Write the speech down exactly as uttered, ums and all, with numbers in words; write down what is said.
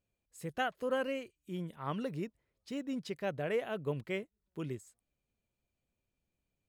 ᱥᱮᱛᱟᱜ ᱛᱚᱨᱟ ᱨᱮ ᱤᱧ ᱟᱢ ᱞᱟᱹᱜᱤᱫ ᱪᱮᱫ ᱤᱧ ᱪᱮᱠᱟ ᱫᱟᱲᱮᱭᱟᱜᱼᱟ ᱜᱚᱢᱠᱮ ? (ᱯᱩᱞᱤᱥ)